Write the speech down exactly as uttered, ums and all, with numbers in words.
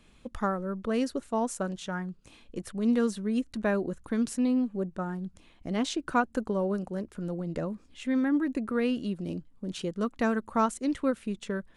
The parlour blazed with fall sunshine, its windows wreathed about with crimsoning woodbine, and as she caught the glow and glint from the window, she remembered the grey evening when she had looked out across into her future